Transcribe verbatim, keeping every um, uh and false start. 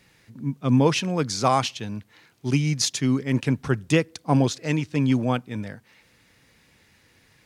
Emotional exhaustion leads to and can predict almost anything you want in there.